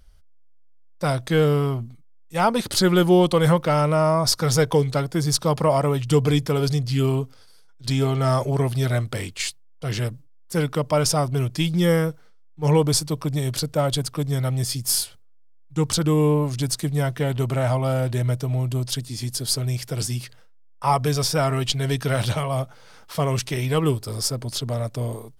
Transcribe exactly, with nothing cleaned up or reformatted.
Tak já bych při vlivu Tonyho Khana skrze kontakty získal pro R O H dobrý televizní díl, díl na úrovni Rampage. Takže cirka padesát minut týdně, mohlo by se to klidně i přetáčet, klidně na měsíc dopředu, vždycky v nějaké dobré hale, dejme tomu do tři tisíce v silných trzích, aby zase R O H nevykrádala fanoušky A E W. To zase potřeba na to